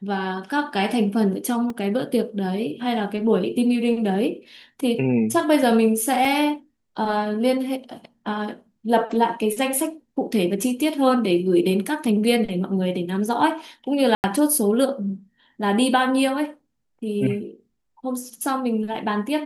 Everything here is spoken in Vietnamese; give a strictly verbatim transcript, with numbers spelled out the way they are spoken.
và các cái thành phần ở trong cái bữa tiệc đấy hay là cái buổi team building đấy, Ừ. thì chắc bây giờ mình sẽ ờ, liên hệ, ờ, lập lại cái danh sách cụ thể và chi tiết hơn để gửi đến các thành viên để mọi người để nắm rõ ấy, cũng như là chốt số lượng là đi bao nhiêu ấy, Ừ. thì hôm sau mình lại bàn tiếp.